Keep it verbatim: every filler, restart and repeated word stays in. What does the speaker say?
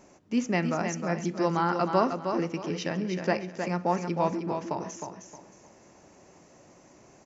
These members who have diploma above qualification reflect Singapore's evolving workforce.